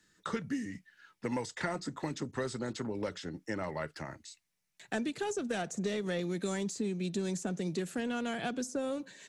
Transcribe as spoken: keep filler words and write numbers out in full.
could be the most consequential presidential election in our lifetimes. And because of that, today, Ray, we're going to be doing something different on our episode.